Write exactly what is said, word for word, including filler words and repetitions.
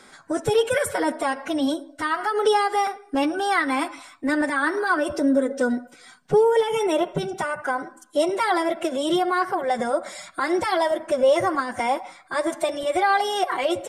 உத்தரிக்கிற ஸ்தலத்து அக்னி தாங்க முடியாத மென்மையான நமது ஆன்மாவை துன்புறுத்தும். பூவுலக நெருப்பின் தாக்கம் எந்த அளவிற்கு வீரியமாக உள்ளதோ அந்த அளவிற்கு வேகமாக அது தன் எதிராளியை அழித்து